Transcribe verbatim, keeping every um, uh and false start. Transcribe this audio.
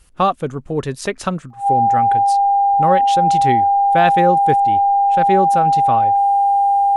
Hartford reported six hundred reformed drunkards, Norwich seventy-two, Fairfield fifty, Sheffield seventy-five.